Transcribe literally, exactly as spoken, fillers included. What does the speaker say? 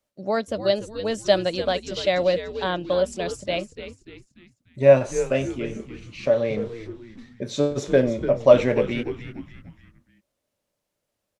words of wis wisdom that you'd like to share with um, the listeners today. Yes, thank you, Charlene. It's just been a pleasure to be